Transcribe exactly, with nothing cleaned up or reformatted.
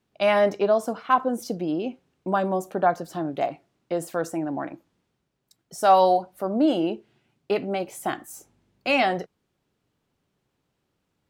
And it also happens to be my most productive time of day is first thing in the morning. So for me, it makes sense. And